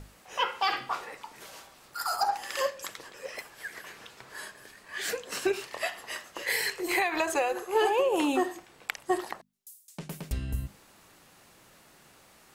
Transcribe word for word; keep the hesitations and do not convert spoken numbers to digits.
Jävla söt. Hej!